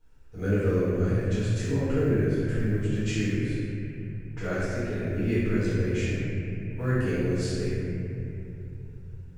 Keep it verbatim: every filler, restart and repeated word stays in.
The men of Illinois had just two alternatives between which to choose: drastic and immediate preservation, or a gainless state.